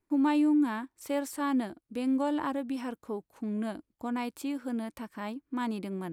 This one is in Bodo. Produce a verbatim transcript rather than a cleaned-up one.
हुमायूँआ शेर शाहनो बेंगल आरो बिहारखौ खुंनो गनायथि होनो थाखाय मानिदोंमोन।